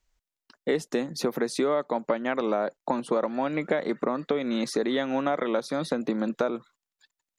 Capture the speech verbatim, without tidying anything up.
Este se ofreció a acompañarla con su armónica y pronto iniciarían una relación sentimental.